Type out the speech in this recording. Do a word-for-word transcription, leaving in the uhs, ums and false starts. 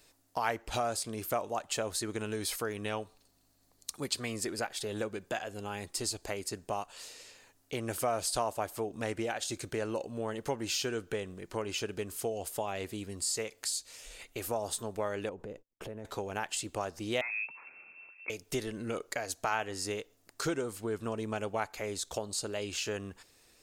I personally felt like Chelsea were going to lose three nil, which means it was actually a little bit better than I anticipated. But in the first half, I thought maybe it actually could be a lot more, and it probably should have been. It probably should have been four, five, even six, if Arsenal were a little bit clinical. And actually, by the end, it didn't look as bad as it could have, with Noni Maduake's consolation.